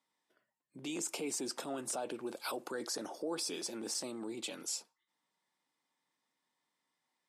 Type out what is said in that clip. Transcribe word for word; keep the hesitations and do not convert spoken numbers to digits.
These cases coincided with outbreaks in horses in the same regions.